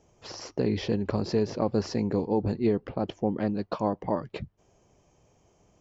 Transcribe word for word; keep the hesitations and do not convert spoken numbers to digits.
Station consists of a single open-air platform and a car park.